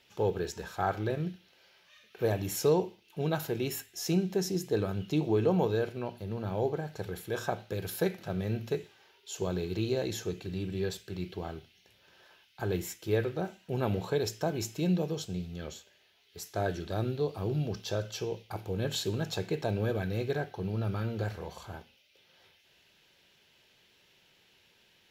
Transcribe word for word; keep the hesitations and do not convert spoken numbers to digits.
pobres de Haarlem, realizó una feliz síntesis de lo antiguo y lo moderno en una obra que refleja perfectamente su alegría y su equilibrio espiritual. A la izquierda, una mujer está vistiendo a dos niños. Está ayudando a un muchacho a ponerse una chaqueta nueva negra con una manga roja.